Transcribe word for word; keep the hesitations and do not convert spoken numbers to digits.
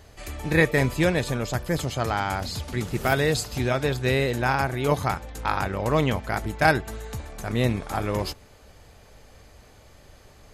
Retenciones en los accesos a las principales ciudades de La Rioja, a Logroño, capital, también a los